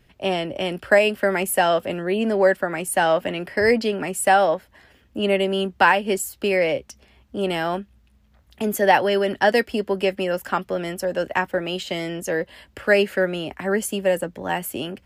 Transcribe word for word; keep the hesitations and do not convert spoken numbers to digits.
and, and praying for myself and reading the word for myself and encouraging myself, you know what I mean, by his Spirit, you know. And so that way, when other people give me those compliments or those affirmations or pray for me, I receive it as a blessing.